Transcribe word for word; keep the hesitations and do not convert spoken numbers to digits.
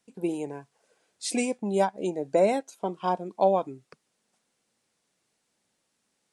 Ik wiene, sliepen hja yn it bêd fan harren âlden.